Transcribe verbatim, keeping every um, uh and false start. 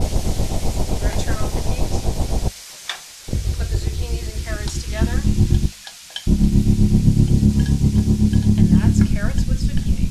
We're going to turn off the heat, put the zucchinis and carrots together, and that's carrots with zucchini.